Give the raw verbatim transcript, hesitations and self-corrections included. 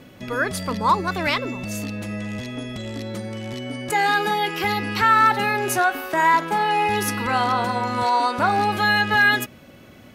birds from all other animals. Delicate patterns of feathers grow all over birds.